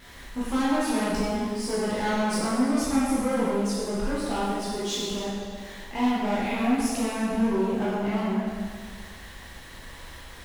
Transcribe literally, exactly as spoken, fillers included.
The fine was rented so that Ellen's only responsibilities were the post office which she kept, and that harem-scarum beauty of an Anna